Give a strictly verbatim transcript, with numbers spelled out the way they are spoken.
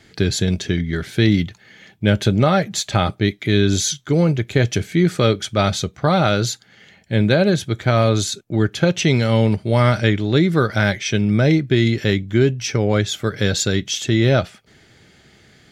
this into your feed. Now, tonight's topic is going to catch a few folks by surprise, and that is because we're touching on why a lever action may be a good choice for S H T F.